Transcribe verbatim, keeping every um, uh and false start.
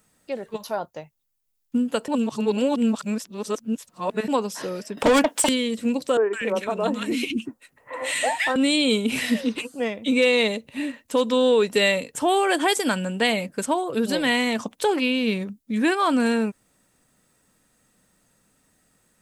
끼를 고쳐야 돼. 진짜 태국 막 너무 막 진짜 맞았어요. 지금 벌티 중독자를 이렇게 만나다니. 아니 네. 이게 저도 이제 서울에 살진 않는데 그 서울 요즘에 네. 갑자기 유행하는